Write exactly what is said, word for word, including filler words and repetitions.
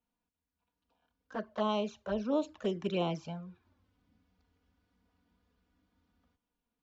Катаюсь по жесткой грязи.